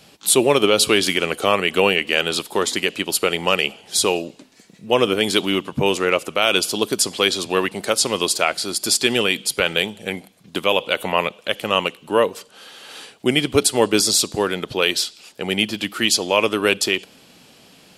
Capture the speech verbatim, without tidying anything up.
So one of the best ways to get an economy going again is, of course, to get people spending money. So one of the things that we would propose right off the bat is to look at some places where we can cut some of those taxes to stimulate spending and develop economic, economic growth. We need to put some more business support into place, and we need to decrease a lot of the red tape